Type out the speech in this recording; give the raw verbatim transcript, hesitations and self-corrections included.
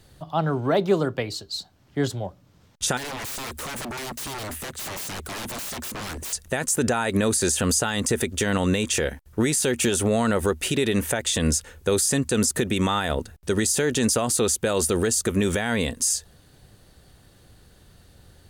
on a regular basis. Here's more. China will see a COVID nineteen infection cycle every six months. That's the diagnosis from scientific journal Nature. Researchers warn of repeated infections, though symptoms could be mild. The resurgence also spells the risk of new variants.